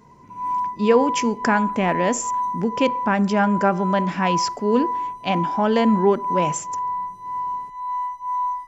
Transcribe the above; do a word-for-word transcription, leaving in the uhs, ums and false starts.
Yio Chu Kang Terrace, Bukit Panjang Government High School and Holland Road West.